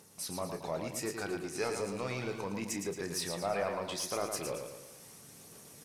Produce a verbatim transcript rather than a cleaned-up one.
Sumat de coaliție care vizează noile condiții de pensionare a magistraților.